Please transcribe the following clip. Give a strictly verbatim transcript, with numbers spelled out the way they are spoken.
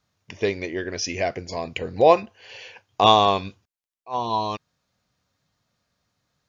the thing that you're going to see happens on turn one. Um, on